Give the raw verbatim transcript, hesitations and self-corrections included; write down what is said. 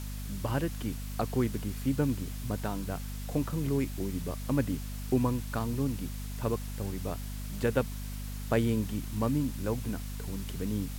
ꯚꯥꯔꯠꯀꯤ ꯑꯀꯣꯏꯕꯒꯤ ꯐꯤꯕꯝꯒꯤ ꯃꯇꯥꯡꯗ ꯈꯣꯡꯈꯪꯂꯣꯏ ꯑꯣꯏꯔꯤꯕ ꯑꯃꯗꯤ ꯎꯃꯪ ꯀꯥꯡꯂꯣꯟꯒꯤ ꯊꯕꯛ ꯇꯧꯔꯤꯕ ꯖꯥꯗꯕ ꯄꯥꯌꯦꯡꯒꯤ ꯃꯃꯤꯡ ꯂꯧꯗꯨꯅ ꯊꯣꯟꯈꯤꯕꯅꯤ꯫